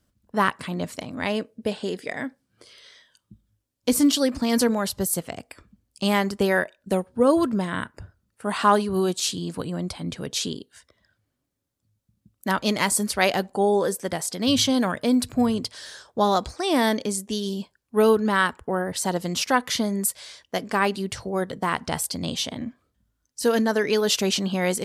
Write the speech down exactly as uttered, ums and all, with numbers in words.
that kind of thing, right? Behavior. Essentially, plans are more specific, and they're the roadmap for how you will achieve what you intend to achieve. Now, in essence, right, a goal is the destination or end point, while a plan is the roadmap or set of instructions that guide you toward that destination. So another illustration here is